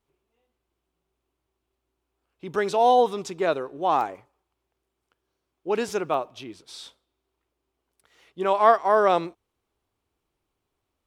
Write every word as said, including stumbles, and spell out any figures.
He brings all of them together. Why? What is it about Jesus? You know, our, our um,